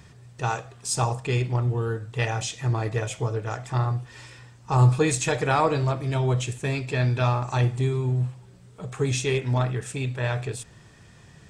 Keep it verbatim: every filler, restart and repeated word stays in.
dot southgate, one word, dash mi dash weather dot com. Um, please check it out and let me know what you think, and uh, I do appreciate and want your feedback as